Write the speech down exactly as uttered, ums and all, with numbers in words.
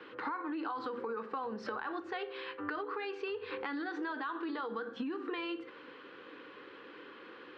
probably also for your phone. So I would say go crazy and let us know down below what you've made.